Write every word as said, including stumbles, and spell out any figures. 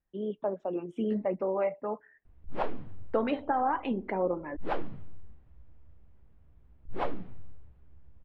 que salió en cinta y todo esto. Tommy estaba encabronado.